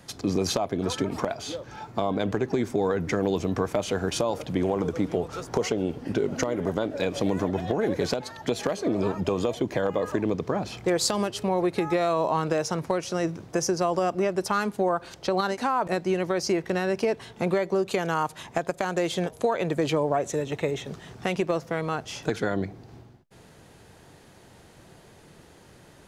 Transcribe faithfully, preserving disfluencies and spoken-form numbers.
the stopping of the student press, um, and particularly for a journalism professor herself to be one of the people pushing, to, trying to prevent someone from reporting the case. That's distressing to those of us who care about freedom of the press. There's so much more we could go on this. Unfortunately, this is all that we have the time for. Jelani Cobb at the University of Connecticut and Greg Lukianoff at the Foundation for Individual Rights in Education. Thank you both very much. Thanks for having me.